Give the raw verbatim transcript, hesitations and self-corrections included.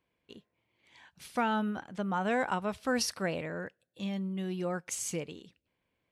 from the mother of a first grader in New York City.